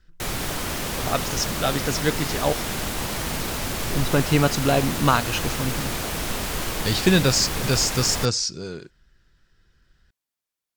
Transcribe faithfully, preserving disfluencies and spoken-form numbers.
Da habe ich das, da habe ich das wirklich auch, um es beim Thema zu bleiben, magisch gefunden. Ich finde, dass das, das, das, äh